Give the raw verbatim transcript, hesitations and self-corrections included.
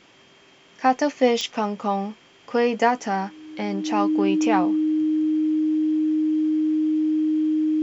Cuttlefish Kang Kong, Kueh Dadar and Char Kway Teow.